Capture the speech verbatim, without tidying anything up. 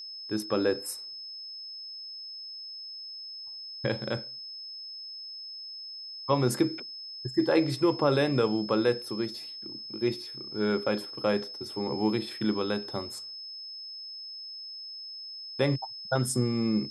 des Balletts. Komm, es gibt, es gibt eigentlich nur ein paar Länder, wo Ballett so richtig, richtig äh, weit verbreitet ist, wo, wo richtig viele Ballett tanzen. Denk an die ganzen